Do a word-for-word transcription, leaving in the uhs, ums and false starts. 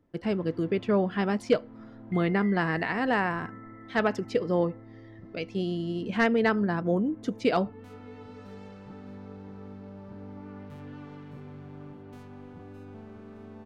mới thay một cái túi Petro hai ba triệu, mười năm là đã là hai ba chục triệu rồi. Vậy thì hai mươi năm là bốn chục triệu.